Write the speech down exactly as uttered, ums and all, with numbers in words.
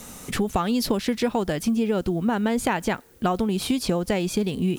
除防疫措施之后的经济热度慢慢下降，劳动力需求在一些领域